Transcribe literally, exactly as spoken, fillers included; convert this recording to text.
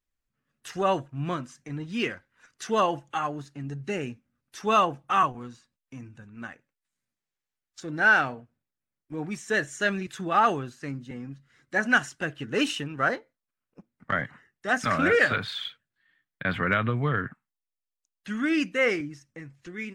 twelve months in a year, twelve hours in the day, twelve hours in the night. So now, when we said seventy-two hours, Saint James, that's not speculation, right? Right. That's no, clear. That's, that's, that's right out of the word. Three days and three